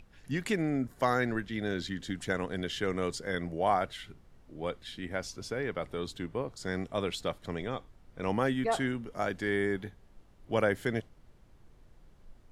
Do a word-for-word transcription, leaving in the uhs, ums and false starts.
You can find Regina's YouTube channel in the show notes and watch what she has to say about those two books and other stuff coming up. And on my YouTube, yep. I did what I finished